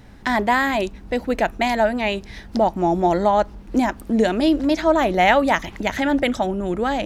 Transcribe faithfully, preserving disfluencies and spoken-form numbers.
อ่าได้ไปคุยกับแม่แล้วยังไงบอกหมอหมอรอเนี่ยเหลือไม่ไม่เท่าไหร่แล้วอยากอยากให้มันเป็นของหนูด้วย